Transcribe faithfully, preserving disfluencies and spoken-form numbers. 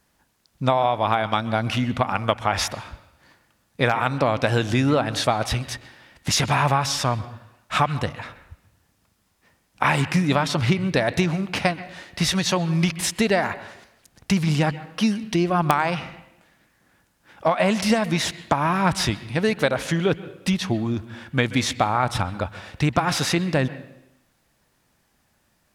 Nå, hvor har jeg mange gange kigget på andre præster, eller andre, der havde lederansvar og tænkt, hvis jeg bare var som ham der. Ej, gid jeg var som hende der. Det hun kan, det er simpelthen så unikt. Det der, det vil jeg gid, det var mig. Og alle de der hvis bare ting. Jeg ved ikke, hvad der fylder dit hoved med hvis bare tanker. Det er bare så sindssygt,